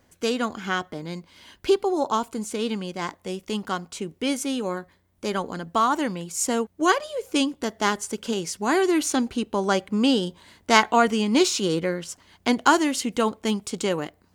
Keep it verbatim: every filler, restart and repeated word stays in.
they don't happen. And people will often say to me that they think I'm too busy or they don't want to bother me. So why do you think that that's the case? Why are there some people like me that are the initiators and others who don't think to do it?